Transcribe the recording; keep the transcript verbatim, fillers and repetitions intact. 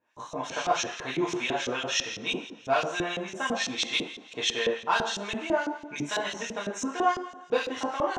המפתחה שחיוב יהיה השואל השני, ואז ניצן השלישי, כשעד שזה מגיע, ניצן יחזיק את המצלמה בפתיחת העונה